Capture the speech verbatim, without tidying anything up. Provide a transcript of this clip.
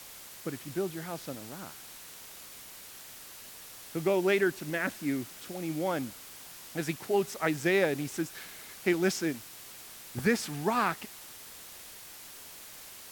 But if you build your house on a rock. He'll go later to Matthew twenty-one as he quotes Isaiah, and he says, hey, listen, this rock